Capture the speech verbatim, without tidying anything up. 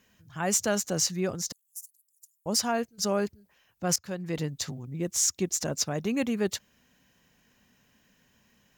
Heißt das, dass wir uns aushalten sollten? Was können wir denn tun? Jetzt gibt es da zwei Dinge, die wir tun.